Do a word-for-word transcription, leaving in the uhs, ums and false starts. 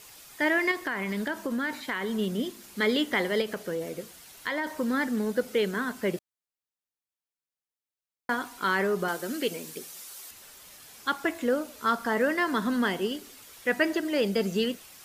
Corona కారణంగా కుమార్ శాలినిని మళ్ళీ కలవలేకపోయాడు. అలా కుమార్ మూగ ప్రేమ అక్కడి ఆరో భాగం వినండి. అప్పట్లో ఆ కరోనా మహమ్మారి ప్రపంచంలో ఎందరి జీవిత